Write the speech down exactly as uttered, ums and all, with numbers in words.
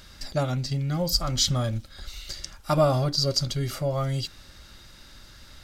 Tellerrand hinaus anschneiden. Aber heute soll es natürlich vorrangig